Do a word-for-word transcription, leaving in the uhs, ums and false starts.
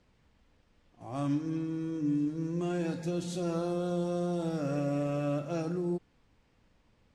عَمَّ يَتَسَاءَلُونَ